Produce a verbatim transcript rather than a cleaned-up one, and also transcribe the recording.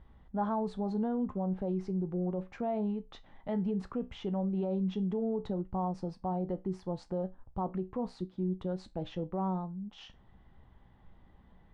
The house was an old one facing the Board of Trade, and the inscription on the ancient door told passers-by that this was the Public Prosecutor's Special Branch.